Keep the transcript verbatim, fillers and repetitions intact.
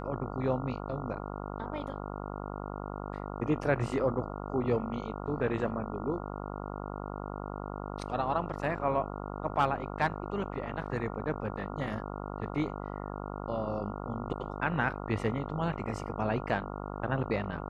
Odukuyomi, tahu nggak? Apa itu? Jadi tradisi Odukuyomi itu dari zaman dulu orang-orang percaya kalau kepala ikan itu lebih enak daripada badannya. Jadi um, untuk anak biasanya itu malah dikasih kepala ikan karena lebih enak.